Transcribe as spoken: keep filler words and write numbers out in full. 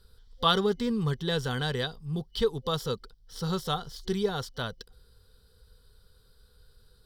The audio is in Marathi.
पार्वतीन म्हटल्या जाणाऱ्या मुख्य उपासक सहसा स्त्रिया असतात.